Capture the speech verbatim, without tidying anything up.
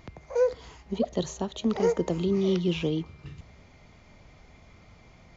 виктор савченко изготовление ежей